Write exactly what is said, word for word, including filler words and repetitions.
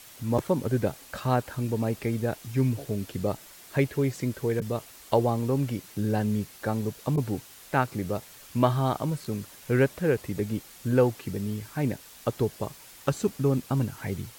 ꯃꯐꯝ ꯑꯗꯨꯗ ꯈꯥ ꯊꯪꯕ ꯃꯥꯏꯀꯩꯗ ꯌꯨꯝ ꯍꯣꯡꯈꯤꯕ ꯍꯩꯊꯣꯏ ꯁꯤꯡꯊꯣꯏꯔꯕ ꯑꯋꯥꯡꯂꯣꯝꯒꯤ ꯂꯥꯟꯃꯤ ꯀꯥꯡꯂꯨꯞ ꯑꯃꯕꯨ ꯇꯥꯛꯂꯤꯕ ꯃꯍꯥ ꯑꯃꯁꯨꯡ ꯔꯥꯊꯔꯊꯤꯗꯒꯤ ꯂꯧꯈꯤꯕꯅꯤ ꯍꯥꯏꯅ ꯑꯇꯣꯞꯄ ꯑꯁꯨꯞꯂꯣꯟ ꯑꯃꯅ ꯍꯥꯏꯔꯤ꯫